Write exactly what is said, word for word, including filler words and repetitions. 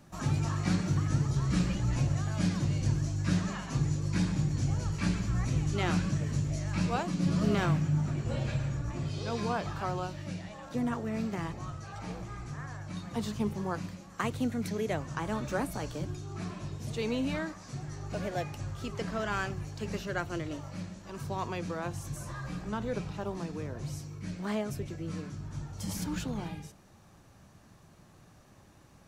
No. What? No. No what, Carla? You're not wearing that. I just came from work. I came from Toledo. I don't dress like it. Is Jamie here? Okay, look. Keep the coat on. Take the shirt off underneath. And flaunt my breasts. I'm not here to peddle my wares. Why else would you be here? To socialize.